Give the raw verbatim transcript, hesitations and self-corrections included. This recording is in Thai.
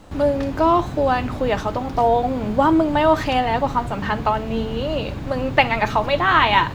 มึงก็ควรคุยกับเขาตรงๆว่ามึงไม่โอเคแล้วกับความสัมพันธ์ตอนนี้มึงแต่งงานกับเขาไม่ได้อ่ะ